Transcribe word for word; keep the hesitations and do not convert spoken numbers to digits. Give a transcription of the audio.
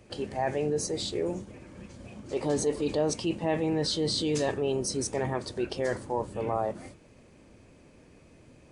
keep having this issue. Because if he does keep having this issue, that means he's going to have to be cared for for life.